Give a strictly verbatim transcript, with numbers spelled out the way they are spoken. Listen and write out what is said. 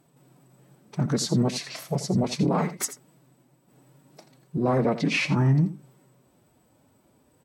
Thank you so much for so much light. Light that is shining.